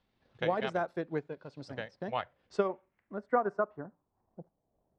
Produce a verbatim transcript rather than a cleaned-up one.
Okay, why does that fit with the customer segments? Okay. Okay? Why? So let's draw this up here.